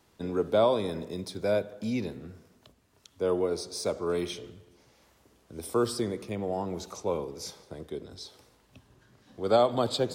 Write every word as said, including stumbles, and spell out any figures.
In rebellion into that Eden, there was separation. And the first thing that came along was clothes, thank goodness. Without much